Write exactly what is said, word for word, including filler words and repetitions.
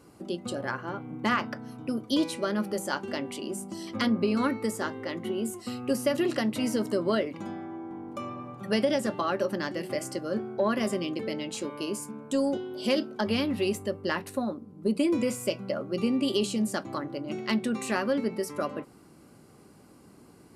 take Chauraha back to each one of the SAARC countries and beyond the SAARC countries to several countries of the world, whether as a part of another festival or as an independent showcase, to help again raise the platform within this sector, within the Asian subcontinent, and to travel with this property